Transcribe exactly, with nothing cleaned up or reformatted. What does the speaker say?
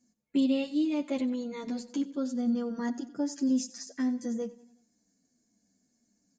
Pirelli determina dos tipos de neumáticos listos antes de